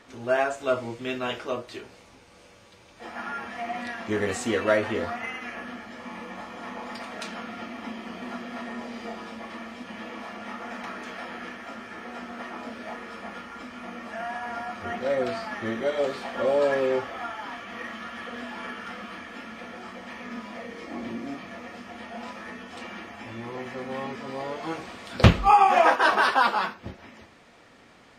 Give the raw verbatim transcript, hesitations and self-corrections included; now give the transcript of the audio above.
The last level of Midnight Club two. You're going to see it right here. Here it goes. Here it goes. Oh. Come on, come on, come on. Oh!